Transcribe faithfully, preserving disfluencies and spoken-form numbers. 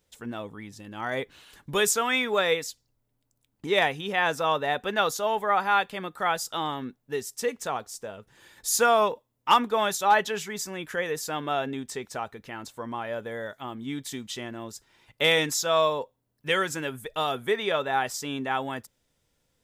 for no reason, all right? But so anyways, yeah, he has all that. But no, so overall, how I came across um this TikTok stuff. So I'm going, so I just recently created some uh, new TikTok accounts for my other um YouTube channels. And so there was an, a video that I seen that I went